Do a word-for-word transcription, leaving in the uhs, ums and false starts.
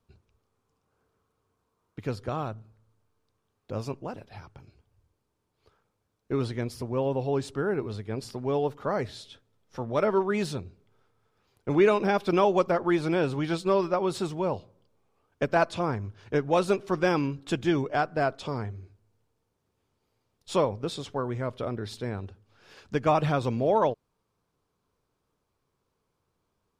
Because God doesn't let it happen. It was against the will of the Holy Spirit. It was against the will of Christ for whatever reason. And we don't have to know what that reason is. We just know that that was his will at that time. It wasn't for them to do at that time. So, this is where we have to understand that God has a moral